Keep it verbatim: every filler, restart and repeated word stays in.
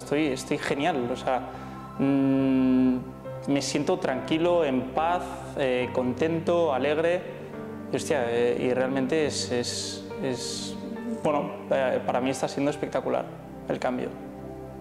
Estoy, estoy genial, o sea, mmm, me siento tranquilo, en paz, eh, contento, alegre, y, hostia, eh, y realmente es, es, es, bueno, eh, para mí está siendo espectacular el cambio.